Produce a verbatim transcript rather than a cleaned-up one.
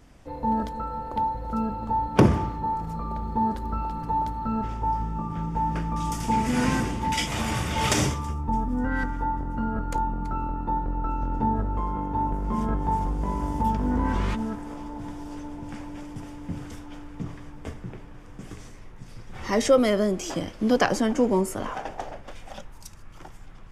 还说没问题，你都打算住公司了？